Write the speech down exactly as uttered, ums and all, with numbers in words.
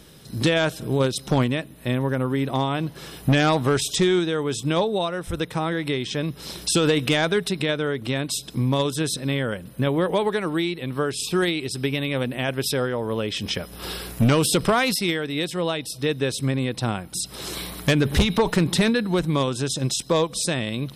death was poignant. And we're going to read on. Now, verse two, there was no water for the congregation, so they gathered together against Moses and Aaron. Now, we're, what we're going to read in verse three is the beginning of an adversarial relationship. No surprise here, the Israelites did this many a times. And the people contended with Moses and spoke, saying,